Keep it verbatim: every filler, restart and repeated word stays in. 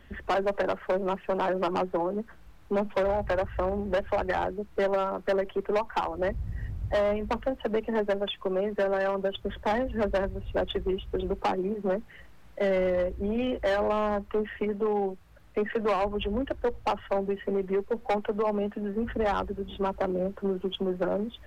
principais operações nacionais na Amazônia, não foi uma operação deflagrada pela, pela equipe local, né? É importante saber que a Reserva Chico Mendes, ela é uma das principais reservas extrativistas do país, né? É, e ela tem sido, tem sido alvo de muita preocupação do I C M Bio por conta do aumento desenfreado do desmatamento nos últimos anos.